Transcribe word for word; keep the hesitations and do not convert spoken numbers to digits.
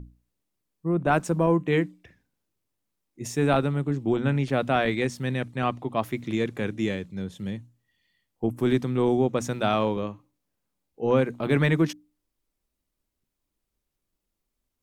Bro that's about it. इससे ज़्यादा मैं कुछ बोलना नहीं चाहता। आई गेस मैंने अपने आप को काफ़ी क्लियर कर दिया है इतने उसमें। होपफुली तुम लोगों को पसंद आया होगा, और अगर मैंने कुछ